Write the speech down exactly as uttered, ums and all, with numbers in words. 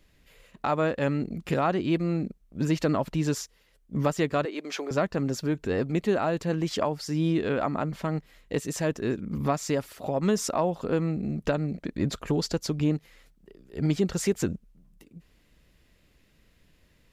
Aber ähm, gerade eben sich dann auf dieses, was Sie ja gerade eben schon gesagt haben, das wirkt äh, mittelalterlich auf Sie äh, am Anfang. Es ist halt äh, was sehr Frommes auch, ähm, dann ins Kloster zu gehen. Mich interessiert